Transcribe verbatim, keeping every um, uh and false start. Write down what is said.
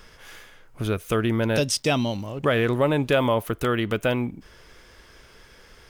was it thirty minute? That's demo mode. Right. It'll run in demo for thirty, but then